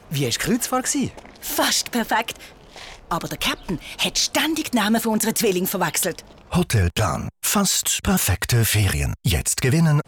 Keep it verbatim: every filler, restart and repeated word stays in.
Wie war die Kreuzfahrt? Fast perfekt. Aber der Captain hat ständig die Namen von unseren Zwillingen verwechselt. Hotelplan. Fast perfekte Ferien. Jetzt gewinnen